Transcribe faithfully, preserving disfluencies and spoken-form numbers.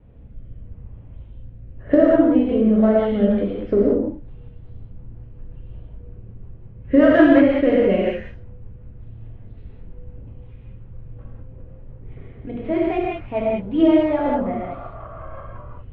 Hören Sie dem Geräusch richtig zu. Hören Mittel sechs. Mit Filmtext helfen wir der Umwelt.